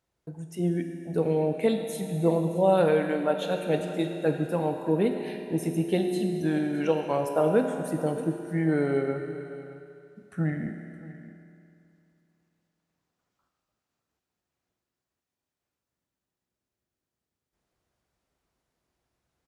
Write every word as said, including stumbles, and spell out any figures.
Goûté dans quel type d'endroit, heu, le matcha? Tu m'as dit que tu as goûté en Corée, mais c'était quel type de genre un Starbucks ou c'était un truc plus, heu, plus plus